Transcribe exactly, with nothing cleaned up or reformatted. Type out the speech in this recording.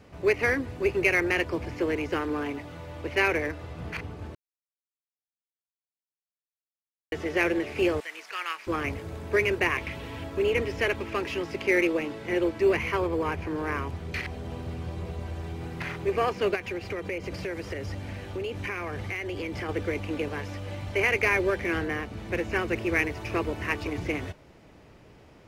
With her, we can get our medical facilities online. Without her... is out in the field and he's gone offline. Bring him back. We need him to set up a functional security wing, and it'll do a hell of a lot for morale. We've also got to restore basic services. We need power and the intel the grid can give us. They had a guy working on that, but it sounds like he ran into trouble patching us in.